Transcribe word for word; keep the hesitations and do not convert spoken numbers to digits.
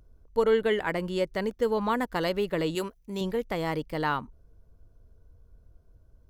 பொருள்கள் அடங்கிய தனித்துவமான கலவைகளையும் நீங்கள் தயாரிக்கலாம்.